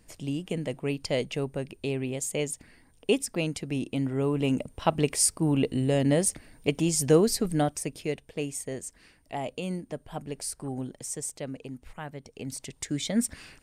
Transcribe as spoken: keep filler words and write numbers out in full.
League in the Greater Joburg area says it's going to be enrolling public school learners, at least those who've not secured places uh, in the public school system in private institutions.